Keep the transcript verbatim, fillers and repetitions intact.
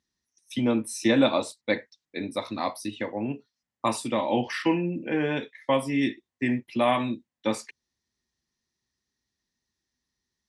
finanzielle Aspekt in Sachen Absicherung. Hast du da auch schon, äh, quasi den Plan, das